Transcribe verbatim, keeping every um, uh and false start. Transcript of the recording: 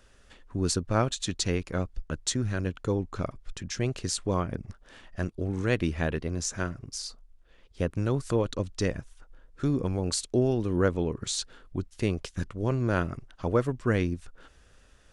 who was about to take up a two-handed gold cup to drink his wine, and already had it in his hands. He had no thought of death. Who amongst all the revellers would think that one man, however brave,